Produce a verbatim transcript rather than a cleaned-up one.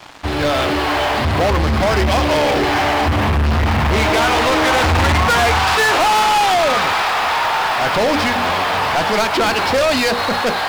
Uh, Walter McCarty, uh-oh. He got a look at his three, makes it home! I told you. That's what I tried to tell you.